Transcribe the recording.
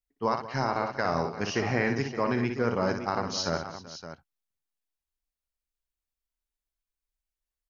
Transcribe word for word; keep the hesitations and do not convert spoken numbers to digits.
Pedwar car ar gael, felly hen ddigon i ni gyrraedd ar amser.